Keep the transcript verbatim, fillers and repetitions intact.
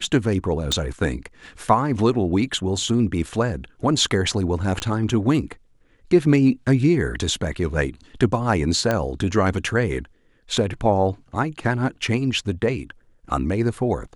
first of April as I think. Five little weeks will soon be fled. One scarcely will have time to wink. Give me a year to speculate, to buy and sell, to drive a trade. Said Paul, I cannot change the date. On May the fourth,